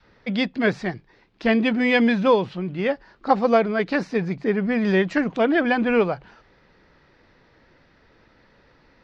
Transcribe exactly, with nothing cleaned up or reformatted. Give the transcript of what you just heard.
gitmesin, kendi bünyemizde olsun diye kafalarına kestirdikleri birileri çocuklarını evlendiriyorlar.